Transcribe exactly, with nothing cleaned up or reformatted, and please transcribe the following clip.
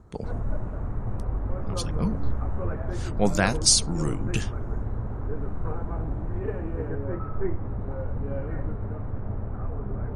I was like, oh. Well, that's rude.